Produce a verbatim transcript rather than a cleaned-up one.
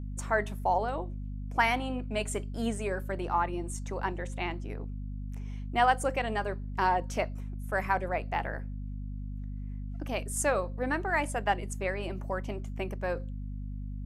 It's hard to follow. Planning makes it easier for the audience to understand you. Now let's look at another uh, tip for how to write better. Okay, so remember I said that it's very important to think about